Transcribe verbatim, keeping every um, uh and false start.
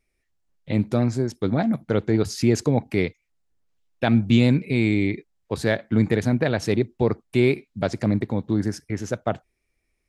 Entonces, pues bueno, pero te digo, sí es como que también, eh, o sea, lo interesante de la serie, porque básicamente, como tú dices, es esa parte